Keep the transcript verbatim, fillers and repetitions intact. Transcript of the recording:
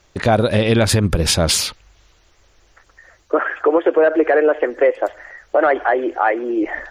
en las empresas? ¿Cómo se puede aplicar en las empresas? Bueno, hay, hay, hay,